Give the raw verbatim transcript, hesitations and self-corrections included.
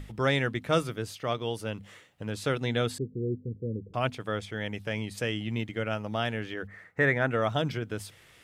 brainer because of his struggles, and, and there's certainly no situation for any controversy or anything. You say you need to go down the minors, you're hitting under one hundred this